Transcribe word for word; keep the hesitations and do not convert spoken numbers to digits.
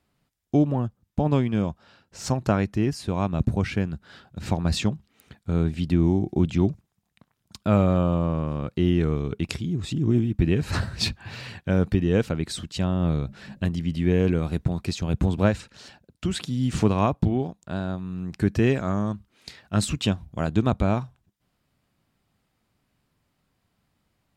au moins pendant une heure sans t'arrêter sera ma prochaine formation, euh, vidéo, audio. Euh, et euh, écrit aussi, oui, oui, P D F, euh, P D F avec soutien euh, individuel, réponse, questions-réponses, bref, tout ce qu'il faudra pour euh, que tu aies un, un soutien, voilà, de ma part.